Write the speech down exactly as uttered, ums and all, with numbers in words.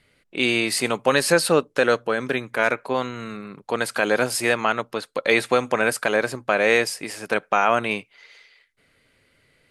Y si no pones eso, te lo pueden brincar con, con escaleras así de mano, pues pu- ellos pueden poner escaleras en paredes y se trepaban y,